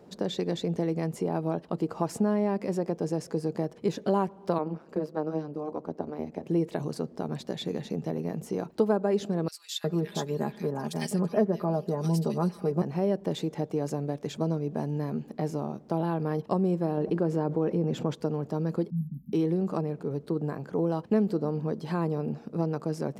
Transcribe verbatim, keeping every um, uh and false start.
mesterséges intelligenciával, akik használják ezeket az eszközöket, és láttam közben olyan dolgokat, amelyeket létrehozott a mesterséges intelligencia. Továbbá ismerem az újság, újságírás világát. Most ezek alapján mondom azt, hogy van helyettesítheti az embert, és van, amiben nem. Ez a találmány, amivel igazából én is most tanultam meg, hogy élünk, anélkül, hogy tudnánk róla. Nem tudom, hogy hányan vannak azzal